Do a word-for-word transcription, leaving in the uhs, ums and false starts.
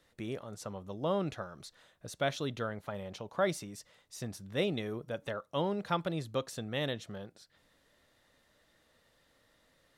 be on some of the loan terms, especially during financial crises, since they knew that their own company's books and management